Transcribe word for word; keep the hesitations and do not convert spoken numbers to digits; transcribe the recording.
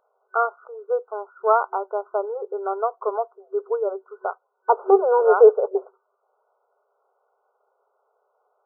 infliger ton choix à ta famille et maintenant comment tu te débrouilles avec tout ça. Absolument. Voilà.